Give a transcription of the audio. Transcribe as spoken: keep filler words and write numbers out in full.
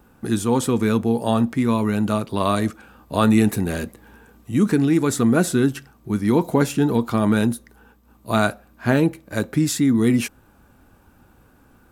is also available on P R N dot live on the internet. You can leave us a message with your question or comment at hank at P C Radio.